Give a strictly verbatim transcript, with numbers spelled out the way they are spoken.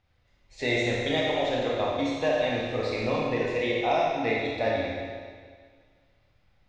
Se desempeña como centrocampista en el Frosinone de la Serie A de Italia.